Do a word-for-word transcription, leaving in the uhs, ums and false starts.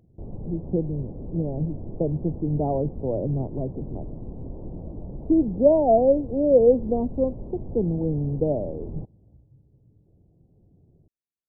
he couldn't, you know, he spent fifteen dollars for it and not like as much. Today is National Chicken Wing Day.